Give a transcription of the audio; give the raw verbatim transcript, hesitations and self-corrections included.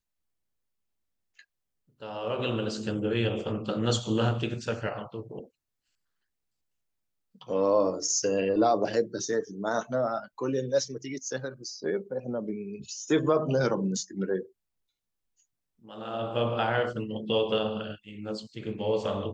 انت راجل من اسكندرية، فانت الناس كلها بتيجي تسافر عندكم. اه بس آه، لا بحب اسافر. ما احنا كل الناس ما تيجي تسافر في الصيف، احنا بن... في الصيف بقى بنهرب من اسكندريه. ما انا ببقى عارف الموضوع ده، يعني الناس بتيجي تبوظ عندكم